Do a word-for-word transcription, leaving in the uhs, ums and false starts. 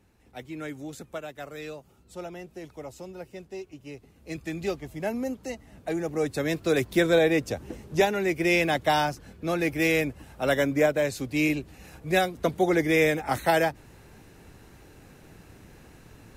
Aquí no hay buses para acarreo, solamente el corazón de la gente y que entendió que finalmente hay un aprovechamiento de la izquierda y la derecha. Ya no le creen a Kast, no le creen a la candidata de Sutil, tampoco le creen a Jara.